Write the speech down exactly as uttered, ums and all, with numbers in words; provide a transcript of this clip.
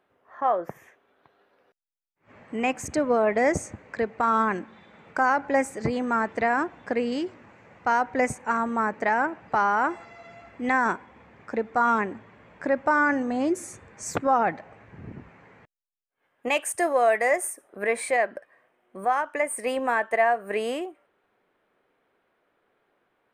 house. Next word is kripan. Ka plus re matra kri, pa plus a matra pa, na kripan. Kripan means sword. Next word is vrishab. Va plus re matra vri,